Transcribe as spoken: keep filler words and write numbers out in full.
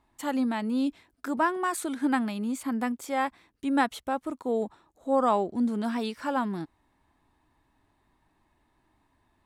सालिमानि गोबां मासुल होनांनायनि सानदांथिया बिमा बिफाफोरखौ हराव उन्दुनो हायै खालामो।